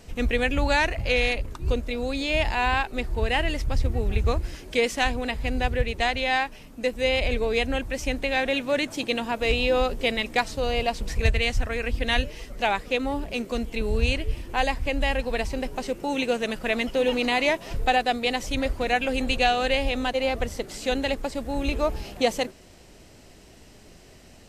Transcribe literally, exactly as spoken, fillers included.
En primer lugar, eh, contribuye a mejorar el espacio público, que esa es una agenda prioritaria desde el gobierno del presidente Gabriel Boric y que nos ha pedido que en el caso de la Subsecretaría de Desarrollo Regional trabajemos en contribuir a la agenda de recuperación de espacios públicos, de mejoramiento de luminaria, para también así mejorar los indicadores en materia de percepción del espacio público y hacer